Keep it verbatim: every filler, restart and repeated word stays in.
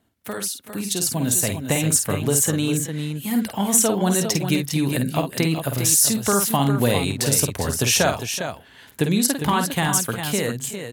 First, we just want to say thanks for listening and also wanted to give you an update of a super fun way to support the show. The Music Podcast for Kids